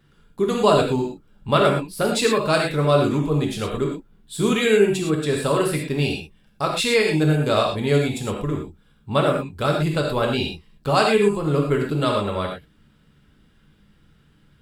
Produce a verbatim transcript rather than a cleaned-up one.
కుటుంబాలకు మనం సంక్షేమ కార్యక్రమాలు రూపొందించినప్పుడు, సూర్యుని నుంచి వచ్చే సౌరశక్తిని అక్షయ ఇంధనంగా వినియోగించినప్పుడు మనం గాంధీతత్వాన్ని కార్యరూపంలో పెడుతున్నామన్నమాట.